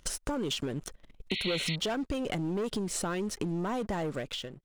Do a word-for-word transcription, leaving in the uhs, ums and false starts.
astonishment, it was jumping and making signs in my direction.